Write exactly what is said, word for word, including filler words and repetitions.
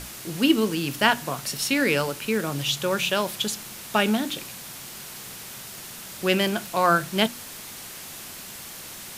We believe that box of cereal appeared on the store shelf just by magic. Women are net